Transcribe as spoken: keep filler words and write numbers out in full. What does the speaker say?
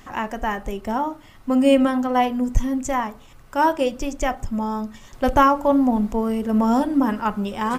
อากาศตีก็บางเงมังกรไหลนูท่านใจก็เกจิจับทมองแล้วเต้าก้นหมุนปุยละเมินมันอดเหนีย